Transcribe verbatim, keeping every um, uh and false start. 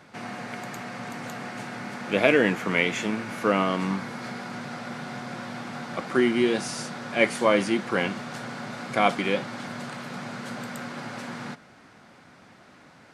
the header information from a previous X Y Z print, copied it,